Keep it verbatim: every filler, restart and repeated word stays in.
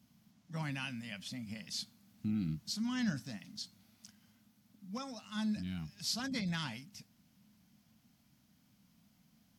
going on in the Epstein case. Hmm. Some minor things. Well, on yeah. Sunday night,